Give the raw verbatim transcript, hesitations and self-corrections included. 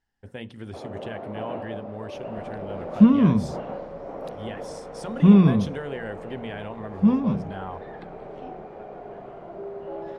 Thank you for the super chat. Can we all agree that more shouldn't return another putt? Hmm. Yes. Yes. Somebody hmm. mentioned earlier, forgive me, I don't remember who hmm. it was now.